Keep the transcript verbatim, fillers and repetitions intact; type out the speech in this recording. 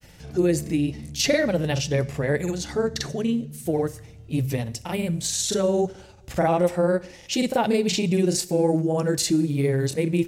who is the chairman of the National Day of Prayer. It was her twenty-fourth event. I am so proud of her. She thought maybe she'd do this for one or two years, maybe